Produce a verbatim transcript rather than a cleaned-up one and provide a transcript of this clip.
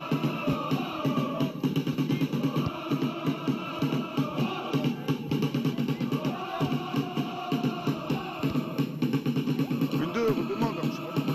근데 그 끝난다.